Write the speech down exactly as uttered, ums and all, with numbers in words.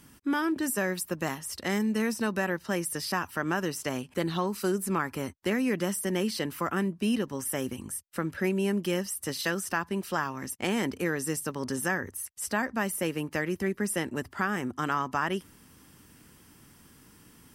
Mom deserves the best, and there's no better place to shop for Mother's Day than Whole Foods Market. They're your destination for unbeatable savings, from premium gifts to show-stopping flowers and irresistible desserts. Start by saving thirty-three percent with Prime on all body